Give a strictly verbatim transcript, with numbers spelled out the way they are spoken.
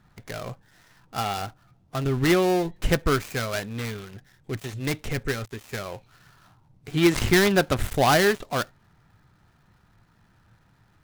go. Uh, on the Real Kipper show at noon, which is Nick Kyprios' show, he is hearing that the Flyers are